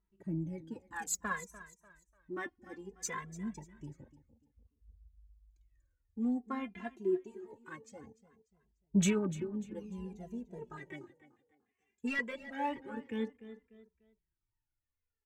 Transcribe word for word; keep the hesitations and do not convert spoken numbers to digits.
खंडहर के आसपास मत भरी चांदनी जगती हो। मुंह पर ढक लेती हो आंचल, जो ढूंढ रहे रवि पर बादल, या दिन भर उड़कर